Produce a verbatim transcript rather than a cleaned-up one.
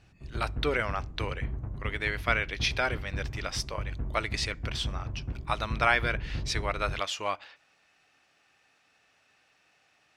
L'attore è un attore, quello che deve fare è recitare e venderti la storia, quale che sia il personaggio. Adam Driver, se guardate la sua